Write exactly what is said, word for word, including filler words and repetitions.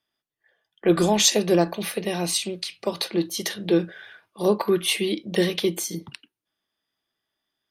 Le grand chef de la confédération qui porte le titre de Rokoutuy Dreketi.